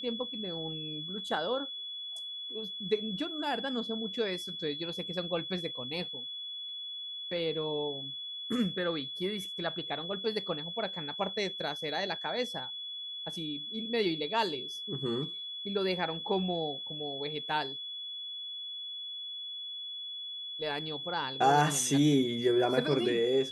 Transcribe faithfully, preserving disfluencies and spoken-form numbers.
tiempo que de un luchador. Pues, de- yo la verdad no sé mucho de esto, entonces yo no sé qué son golpes de conejo, pero, pero vi que, dice que le aplicaron golpes de conejo por acá en la parte de trasera de la cabeza, así y medio ilegales, Ujú. y lo dejaron como, como vegetal. Le dañó por algo, Ah, imagínate. sí, yo ya me ¿Cierto que acordé sí? de eso.